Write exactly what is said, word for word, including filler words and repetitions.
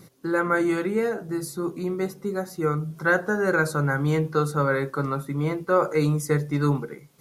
La mayoría de su investigación trata de razonamiento sobre el conocimiento e incertidumbre.